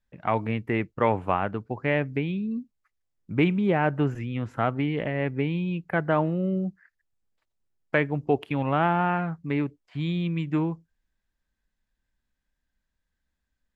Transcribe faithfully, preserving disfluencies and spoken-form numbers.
alguém ter provado, porque é bem, bem miadozinho, sabe? É bem, cada um pega um pouquinho lá, meio tímido.